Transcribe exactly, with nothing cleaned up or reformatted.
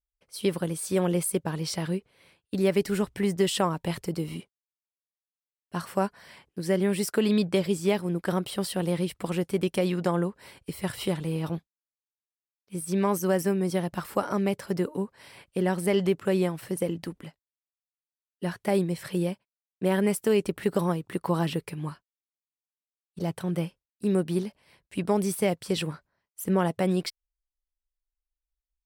Suivre les sillons laissés par les charrues, il y avait toujours plus de champs à perte de vue. Parfois, nous allions jusqu'aux limites des rizières où nous grimpions sur les rives pour jeter des cailloux dans l'eau et faire fuir les hérons. Les immenses oiseaux mesuraient parfois un mètre de haut et leurs ailes déployées en faisaient le double. Leur taille m'effrayait, mais Ernesto était plus grand et plus courageux que moi. Il attendait, immobile, puis bondissait à pieds joints, semant la panique